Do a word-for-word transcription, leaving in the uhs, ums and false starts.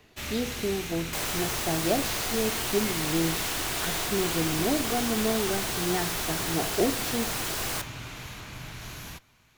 Песня вот настоящая пельмень. В основе много-много мяса, но очень